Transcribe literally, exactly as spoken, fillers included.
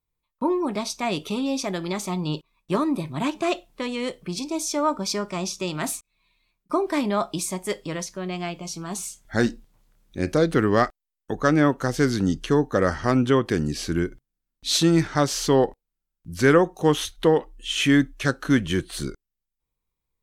本を出したい経営者の皆さんに読んでもらいたいというビジネス書をご紹介しています。今回の一冊よろしくお願いいたします。はい。タイトルは、お金を貸せずに今日から繁盛店にする新発想ゼロコスト集客術。